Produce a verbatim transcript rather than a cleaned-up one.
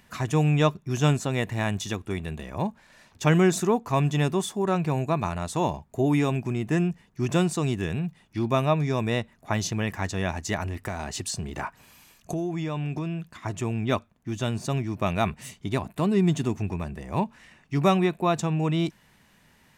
가족력 유전성에 대한 지적도 있는데요. 젊을수록 검진에도 소홀한 경우가 많아서 고위험군이든 유전성이든 유방암 위험에 관심을 가져야 하지 않을까 싶습니다. 고위험군, 가족력, 유전성 유방암, 이게 어떤 의미인지도 궁금한데요. 유방외과 전문의